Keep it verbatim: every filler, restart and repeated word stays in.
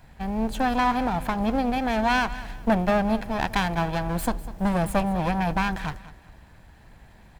งั้นช่วยเล่าให้หมอฟังนิดนึงได้ไหมว่าเหมือนเดิมนี่คืออาการเรายังรู้สึกเบื่อเซ็งหรือยังไงบ้างค่ะ